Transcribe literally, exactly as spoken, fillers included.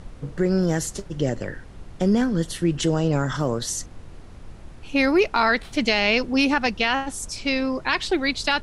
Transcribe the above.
bringing us together. And now let's rejoin our hosts. Here we are today. We have a guest who actually reached out